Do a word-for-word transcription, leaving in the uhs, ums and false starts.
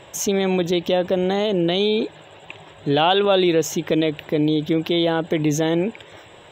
इसी में मुझे क्या करना है, नई लाल वाली रस्सी कनेक्ट करनी है, क्योंकि यहाँ पे डिज़ाइन